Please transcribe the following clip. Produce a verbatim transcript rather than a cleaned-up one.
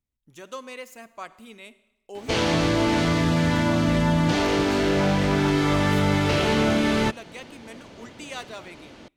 ਜਦੋਂ ਮੇਰੇ ਸਹਿਪਾਠੀ ਨੇ ਉਹੀ ਲੱਗਿਆ ਕਿ ਮੈਨੂੰ ਉਲਟੀ ਆ ਜਾਵੇਗੀ।